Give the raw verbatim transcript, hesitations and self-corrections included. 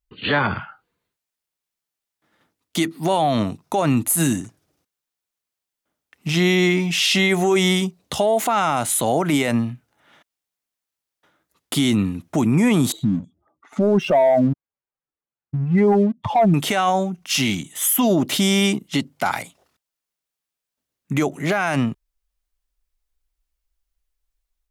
Ja. 急往趕子。二是為拖發所練，見不允許負上，要斷橋至蘇堤一帶。六然